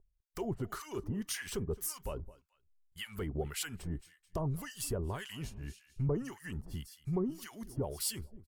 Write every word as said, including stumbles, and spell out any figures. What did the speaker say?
都是克敌制胜的资本。因为我们深知，当危险来临时，没有运气，没有侥幸，